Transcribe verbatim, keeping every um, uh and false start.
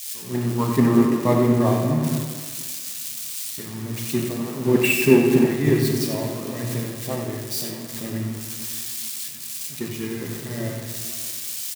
when you work in a debugging problem, you don't have to keep on which tool can I use. It's all right there in front of you. The same thing gives you uh,